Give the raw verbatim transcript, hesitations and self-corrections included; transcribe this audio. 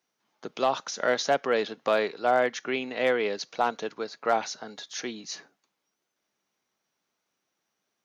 The blocks are separated by large green areas planted with grass and trees.